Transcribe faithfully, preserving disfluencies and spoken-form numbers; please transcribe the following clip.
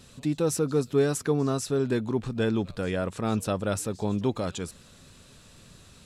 Tită să găzduiască un astfel de grup de luptă, iar Franța vrea să conducă acest